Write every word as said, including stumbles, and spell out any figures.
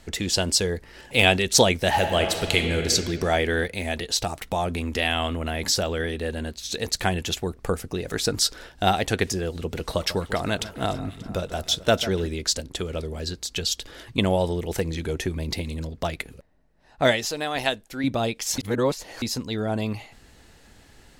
two sensor, and it's like the headlights became noticeably brighter and it stopped bogging down when I accelerated, and it's it's kind of just worked perfectly ever since. Uh, I took it to a little bit of clutch work on it, um, but that's that's really the extent to it. Otherwise, it's just, you know, all the little things you go to maintaining an old bike. All right, so now I had three bikes, decently running.